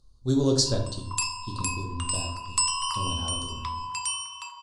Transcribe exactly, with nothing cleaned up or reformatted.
"We will expect you," he concluded emphatically, and went out of the room.